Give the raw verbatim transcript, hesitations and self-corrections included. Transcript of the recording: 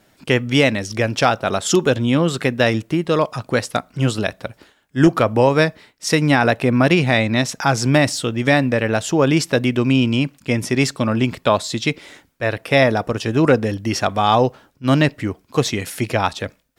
che viene sganciata la super news che dà il titolo a questa newsletter. Luca Bove segnala che Marie Haynes ha smesso di vendere la sua lista di domini che inseriscono link tossici perché la procedura del disavow non è più così efficace.